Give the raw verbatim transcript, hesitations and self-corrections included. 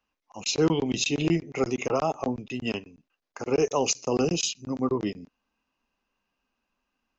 El seu domicili radicarà a Ontinyent, carrer Els Telers número vint.